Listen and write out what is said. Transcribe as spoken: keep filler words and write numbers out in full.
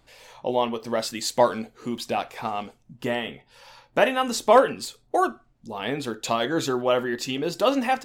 along with the rest of the Spartan Hoops dot com gang. Betting on the Spartans, or Lions, or Tigers, or whatever your team is, doesn't have